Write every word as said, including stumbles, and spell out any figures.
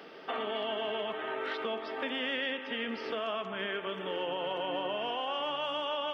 Что встретимся мы вновь.